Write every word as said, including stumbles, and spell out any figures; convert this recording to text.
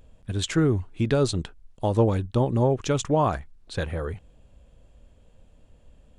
"It is true, he doesn't, although I don't know just why," said Harry.